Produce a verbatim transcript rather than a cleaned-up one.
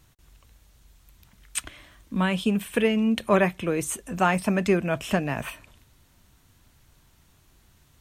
Mae hi'n ffrind o'r eglwys ddaeth am y diwrnod llynedd.